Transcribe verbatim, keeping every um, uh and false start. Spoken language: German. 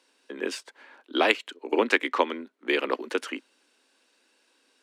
ist. Leicht runtergekommen wäre noch untertrieben.